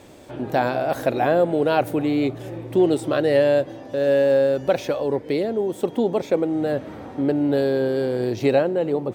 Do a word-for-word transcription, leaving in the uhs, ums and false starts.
نتاع اخر العام، ونعرفوا لي تونس معناها برشا اوروبيين وسورتو برشا من من جيراننا اللي هم